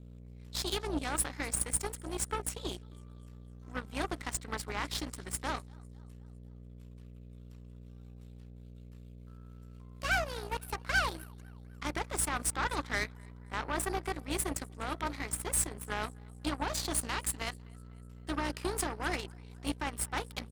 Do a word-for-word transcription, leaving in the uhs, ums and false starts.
She even yells at her assistants when they spill tea. Reveal the customer's reaction to the spill. Darling looks surprised. I bet the sound startled her. That wasn't a good reason to blow up on her assistants, though. It was just an accident. The raccoons are worried. They find Spike and